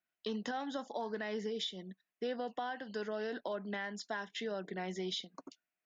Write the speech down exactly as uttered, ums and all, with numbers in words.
In terms of organisation, they were part of the Royal Ordnance Factory Organisation.